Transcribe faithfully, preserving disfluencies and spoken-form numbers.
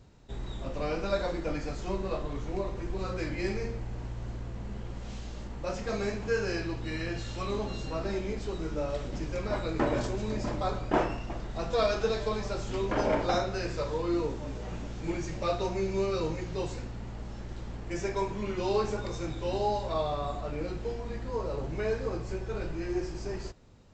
a través de la capitalización de la producción hortícola deviene básicamente de lo que fueron los principales inicios del sistema de planificación municipal a través de la actualización del Plan de Desarrollo Municipal dos mil nueve a dos mil doce, que se concluyó y se presentó a, a nivel público, a los medios, etcétera, el día dieciséis.